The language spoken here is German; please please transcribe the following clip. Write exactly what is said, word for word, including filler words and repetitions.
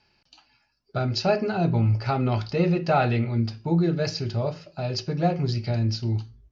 Beim zweiten Album kamen noch David Darling und Boogil Wesseltoft als Begleitmusiker hinzu.